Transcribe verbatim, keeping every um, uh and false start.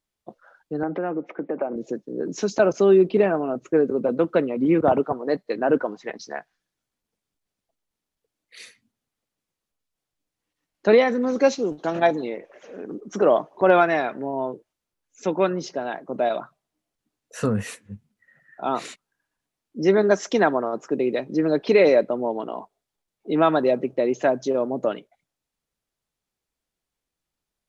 いやなんとなく作ってたんですって。そしたらそういう綺麗なものを作るってことはどっかには理由があるかもねってなるかもしれないしね。とりあえず難しく考えずに作ろう。これはね、もうそこにしかない答えは。そうですね。あ、自分が好きなものを作ってきて、自分が綺麗やと思うものを今までやってきたリサーチをもとに。